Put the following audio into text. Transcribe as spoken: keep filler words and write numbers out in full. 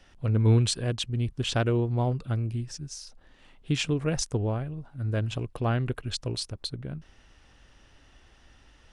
On the moon's edge beneath the shadow of Mount Angises, he shall rest a while, and then shall climb the crystal steps again.